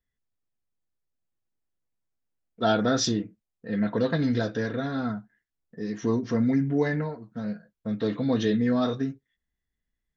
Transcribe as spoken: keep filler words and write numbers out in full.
La verdad, sí. Eh, me acuerdo que en Inglaterra eh, fue, fue muy bueno, eh, tanto él como Jamie Vardy.